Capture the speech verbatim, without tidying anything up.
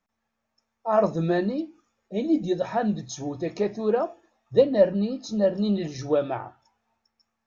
Aṛeḍmani, ayen i d-yeḍḥan d ttbut akka tura, d anerni i ttnernin leǧwameɛ.